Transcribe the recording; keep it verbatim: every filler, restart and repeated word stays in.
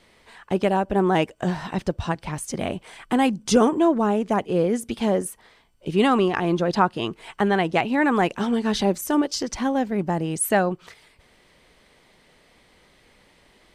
I get up and I'm like, I have to podcast today. And I don't know why that is, because if you know me, I enjoy talking. And then I get here and I'm like, oh my gosh, I have so much to tell everybody. So